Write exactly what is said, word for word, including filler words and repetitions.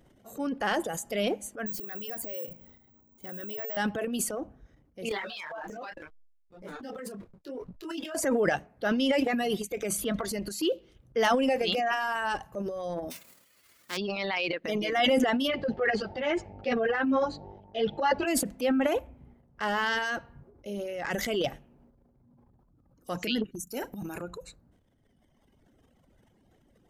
juntas, las tres. Bueno, si mi amiga se, si a mi amiga le dan permiso. Y la mía, las cuatro. Uh-huh. No, por eso, tú, tú y yo segura. Tu amiga ya me dijiste que es cien por ciento sí. La única que sí. queda como... ahí en el aire. Pendiente. En el aire es la mía, entonces por eso tres, que volamos el cuatro de septiembre a eh, Argelia. ¿O a qué sí. me dijiste? ¿O a Marruecos?